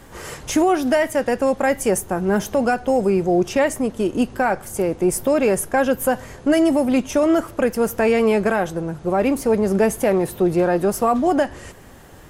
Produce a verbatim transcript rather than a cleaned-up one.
Чего ждать от этого протеста? На что готовы его участники? И как вся эта история скажется на невовлеченных в противостояние гражданах? Говорим сегодня с гостями в студии «Радио Свобода».